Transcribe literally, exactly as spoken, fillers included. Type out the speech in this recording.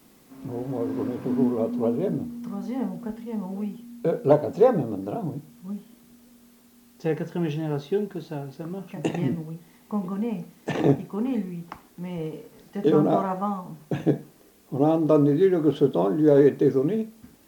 Bon, moi, je connais toujours la troisième. Troisième ou quatrième, oui. Euh, la quatrième, maintenant, oui. Oui. C'est la quatrième génération que ça, ça marche. Quatrième, oui. Qu'on connaît. Il connaît, lui. Mais peut-être encore a... avant. On a entendu dire que ce temps lui a été donné